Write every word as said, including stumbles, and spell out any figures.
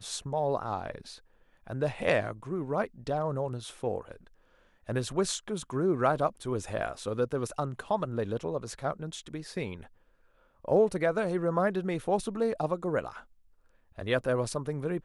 small eyes, and the hair grew right down on his forehead, and his whiskers grew right up to his hair, so that there was uncommonly little of his countenance to be seen. Altogether he reminded me forcibly of a gorilla, and yet there was something very